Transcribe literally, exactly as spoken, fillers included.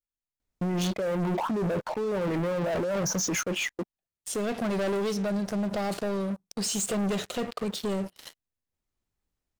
J'aime beaucoup les macros, on les met en valeur et ça c'est chouette. C'est vrai qu'on les valorise bah, notamment par rapport au, au système des retraites quoi, qui est